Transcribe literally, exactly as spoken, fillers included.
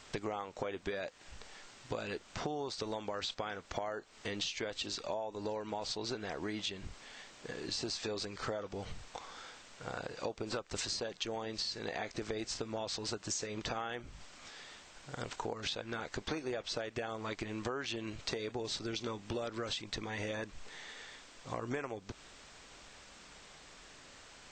the ground quite a bit, but it pulls the lumbar spine apart and stretches all the lower muscles in that region. It just feels incredible. Uh, it opens up the facet joints and it activates the muscles at the same time. Uh, of course, I'm not completely upside down like an inversion table, so there's no blood rushing to my head, or minimal